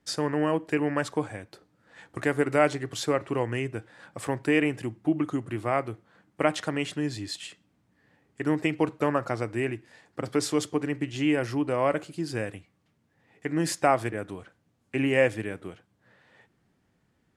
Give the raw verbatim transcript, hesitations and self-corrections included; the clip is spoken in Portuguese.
não é o termo mais correto, porque a verdade é que, para o seu Arthur Almeida, a fronteira entre o público e o privado praticamente não existe. Ele não tem portão na casa dele para as pessoas poderem pedir ajuda a hora que quiserem. Ele não está vereador. Ele é vereador.